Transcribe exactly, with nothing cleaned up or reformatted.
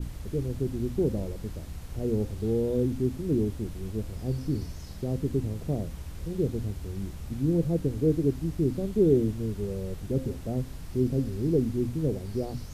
电动车其实做到了不少，它有很多一些新的优势，比如说很安静，加速非常快，充电非常便宜，以及因为它整个这个机械相对那个比较简单，所以它引入了一些新的玩家。